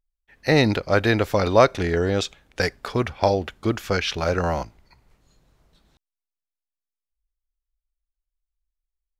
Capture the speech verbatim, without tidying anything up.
and identify likely areas that could hold good fish later on.